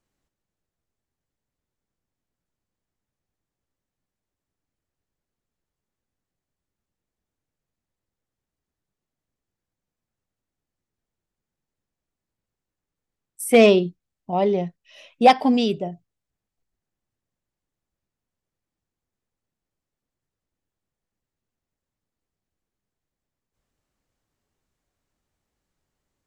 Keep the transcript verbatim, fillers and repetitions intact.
Sei. Olha. E a comida?